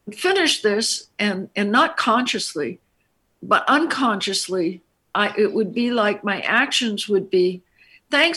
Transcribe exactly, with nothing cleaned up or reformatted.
finish this and, and not consciously, but unconsciously, I, it would be like my actions would be, thanks